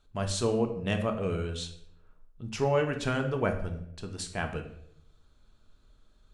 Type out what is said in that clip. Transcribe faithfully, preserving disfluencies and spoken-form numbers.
My sword never errs." And Troy returned the weapon to the scabbard.